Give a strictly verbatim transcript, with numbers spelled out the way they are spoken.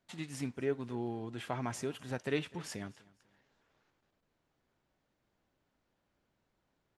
de desemprego do, dos farmacêuticos é três por cento.